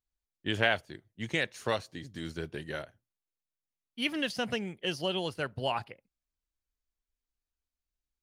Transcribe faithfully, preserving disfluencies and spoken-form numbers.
You just have to. You can't trust these dudes that they got. Even if something as little as they're blocking.